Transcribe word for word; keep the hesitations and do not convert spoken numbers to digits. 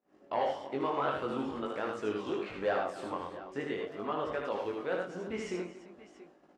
auch immer mal versuchen, das Ganze rückwärts zu machen. Seht ihr, wir machen das Ganze auch rückwärts, ist ein bisschen